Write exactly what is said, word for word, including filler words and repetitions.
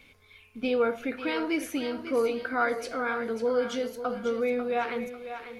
They were frequently seen pulling carts around the villages of Bavaria and